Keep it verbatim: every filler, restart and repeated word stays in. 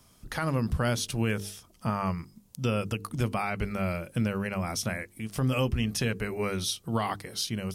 kind of impressed with um, the, the the vibe in the in the arena last night. From the opening tip, it was raucous. You know,